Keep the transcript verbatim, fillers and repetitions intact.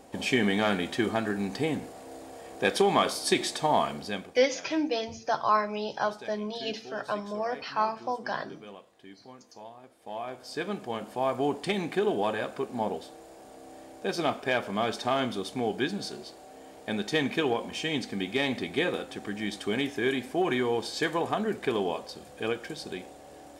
consuming only two hundred and ten. That's almost six times. This convinced the Army of the need for a more powerful gun. two point five, five, seven point five or ten kilowatt output models. That's enough power for most homes or small businesses, and the ten kilowatt machines can be ganged together to produce twenty, thirty, forty or several hundred kilowatts of electricity